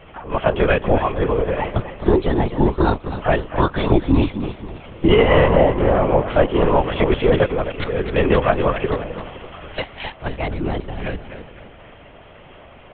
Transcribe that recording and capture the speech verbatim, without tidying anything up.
まあ、さんじゅう代後半ということで。さんじゅう代後半。はい。若いですね。いえいえ、いや、もう最近も口々が痛くなってきて、年齢を感じますけどね。わかりました。